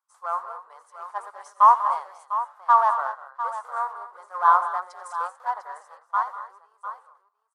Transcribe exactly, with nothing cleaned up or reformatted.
slow movements because of their small fins. However, this slow movement allows them to escape predators and find food easily.